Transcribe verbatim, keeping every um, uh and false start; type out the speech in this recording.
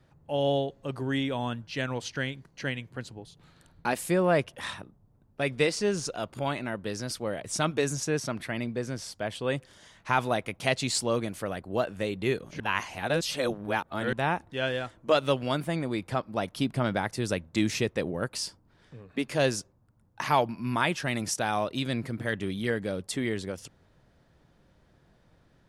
all agree on general strength training principles? I feel like like this is a point in our business where some businesses, some training business especially, have like a catchy slogan for like what they do. Sure. I had a shit under that. Yeah, yeah. But the one thing that we come, like keep coming back to is like do shit that works. Mm. Because how my training style, even compared to a year ago, two years ago, th-